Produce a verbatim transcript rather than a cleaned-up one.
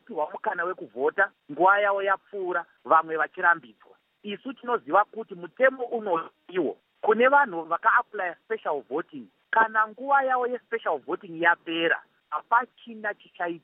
piwa mukana wekuvhota nguva yavo yapfuura, vamwe vachirambidzwa. Isu tinoziva kuti mutemo unoiwo kune vanhu vaka-apply special voting, kana nguva yavo ye-special voting yapera, hapachina chichaita